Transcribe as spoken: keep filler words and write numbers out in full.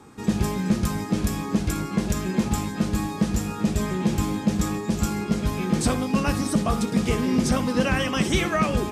Tell me my life is about to begin. Tell me that I am a hero.